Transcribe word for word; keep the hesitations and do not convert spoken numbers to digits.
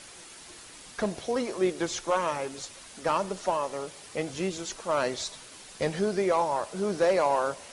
completely describes God the Father and Jesus Christ and who they are, who they are